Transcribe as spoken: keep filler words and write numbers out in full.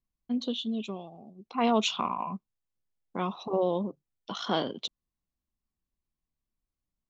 嗯，就是那种大药厂，然后很